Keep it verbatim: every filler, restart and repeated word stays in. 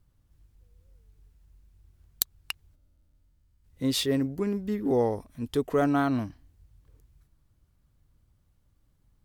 Nhyiren bun bi wɔ ntokura no ano.